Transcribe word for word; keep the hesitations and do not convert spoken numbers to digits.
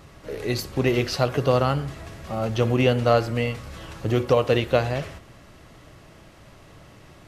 इस पूरे एक साल के दौरान जमहूरी अंदाज में जो एक तौर तरीका है